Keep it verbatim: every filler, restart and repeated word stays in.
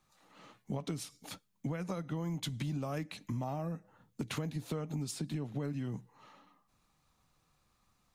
What is weather going to be like Mar the twenty-third in the city of Value?